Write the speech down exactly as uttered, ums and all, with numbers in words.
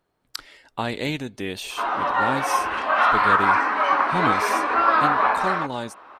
I ate a dish with rice, spaghetti, hummus, and caramelized